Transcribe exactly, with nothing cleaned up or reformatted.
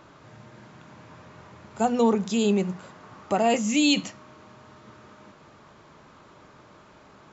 conor гейминг паразит